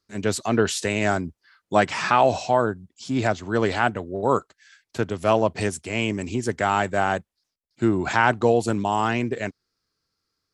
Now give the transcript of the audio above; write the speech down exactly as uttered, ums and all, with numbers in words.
and just understand like how hard he has really had to work to develop his game. And he's a guy that who had goals in mind and